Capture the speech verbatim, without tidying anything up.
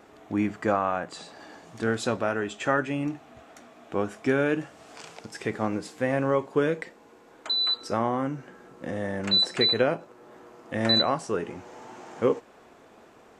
We've got Duracell batteries charging, both good. Let's kick on this fan real quick. It's on, and let's kick it up and oscillating. Oh,